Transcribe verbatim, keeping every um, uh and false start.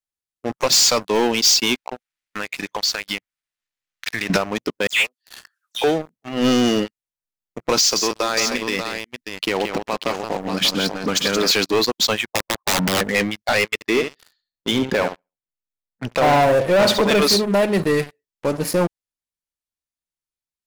um processador em si, né, que ele consegue lidar muito bem, ou um, um processador da A M D, que é outra plataforma. Nós, nós, nós temos essas duas opções de plataforma, A M D e Intel. Então, ah, eu acho que eu prefiro da A M D. Pode ser um